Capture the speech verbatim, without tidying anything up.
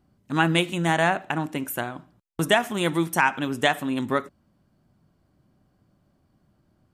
Am I making that up? I don't think so. It was definitely a rooftop, and it was definitely in Brooklyn.